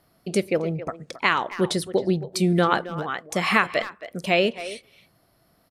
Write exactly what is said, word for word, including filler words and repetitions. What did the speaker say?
to feeling burnt out, which is what we do not want to happen. Okay.